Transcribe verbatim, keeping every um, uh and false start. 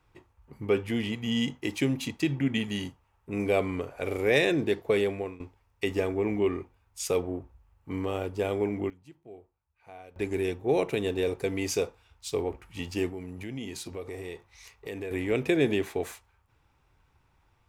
bajjuji ɗi e comci tedduɗi ɗi ngam rende koye mon e jangol ngol, sabu ma jangol ngol jippo ha degré goto ñande alkamisa so waktuji jeegom juni e subaka he. E nder yontere nde fof